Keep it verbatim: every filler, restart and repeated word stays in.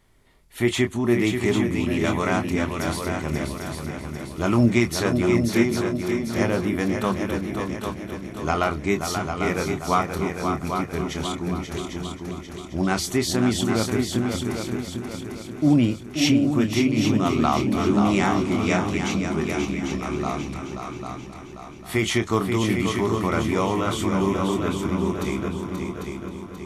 Fece pure dei cherubini lavorati artisticamente. La lunghezza di un tetto era di ventotto cubi, la larghezza era di quattro cubiti per ciascuno, una stessa misura per tutti. Uni cinque teli l'uno all'altro e uni anche gli altri cinque teli l'uno all'altro. Fece cordoni di porpora viola sul loro del primo telo.